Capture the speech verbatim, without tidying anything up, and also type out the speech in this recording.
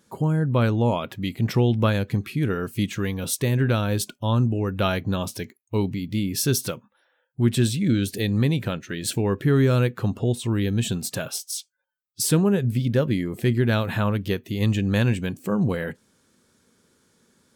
required by law to be controlled by a computer featuring a standardized onboard diagnostic O B D system, which is used in many countries for periodic compulsory emissions tests. Someone at V W figured out how to get the engine management firmware